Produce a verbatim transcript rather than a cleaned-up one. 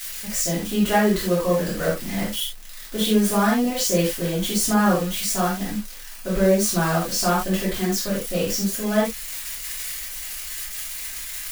accident, he dreaded to look over the broken hedge. But she was lying there safely, and she smiled when she saw him. A brave smile that softened her tense white face into the light